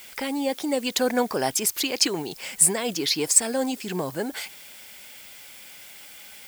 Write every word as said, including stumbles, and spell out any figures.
Kanijaki na wieczorną kolację z przyjaciółmi. Znajdziesz je w salonie firmowym